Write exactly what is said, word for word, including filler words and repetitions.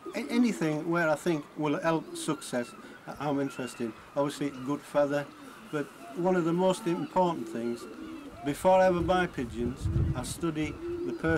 Anything where I think will help success, I'm interested. Obviously, good feather, but one of the most important things, before I ever buy pigeons, I study the person.